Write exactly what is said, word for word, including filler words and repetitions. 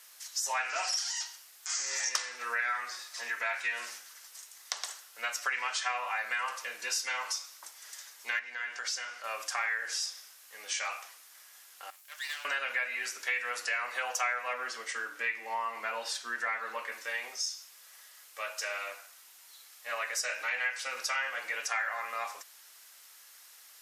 slide it up and around, and you're back in. And that's pretty much how I mount and dismount ninety-nine percent of tires in the shop. Uh, every now and then I've got to use the Pedro's downhill tire levers, which are big, long, metal screwdriver looking things. But, uh, yeah, like I said, ninety-nine percent of the time I can get a tire on and off with